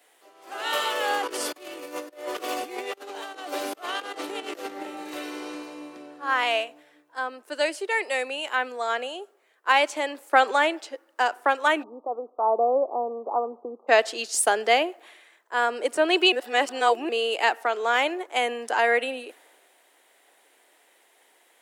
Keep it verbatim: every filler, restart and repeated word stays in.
Hi. Um, for those who don't know me, I'm Lani. I attend Frontline ch- uh, Frontline Youth every Friday and L M C Church each Sunday. Um, it's only been met me at Frontline, and I already